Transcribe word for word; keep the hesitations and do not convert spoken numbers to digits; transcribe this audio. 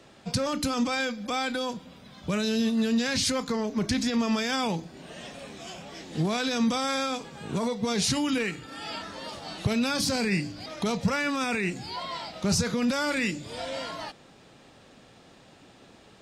Watoto ambaye bado wananyonyeshwa kwa matiti ya mama yao, wale ambao wako kwa shule, kwa nursery, kwa primary, kwa secondary,